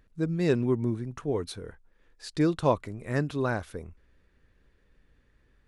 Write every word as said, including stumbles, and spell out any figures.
The men were moving towards her, still talking and laughing.